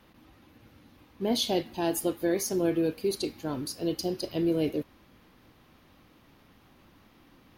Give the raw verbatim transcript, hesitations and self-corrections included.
Mesh head pads look very similar to acoustic drums and attempt to emulate their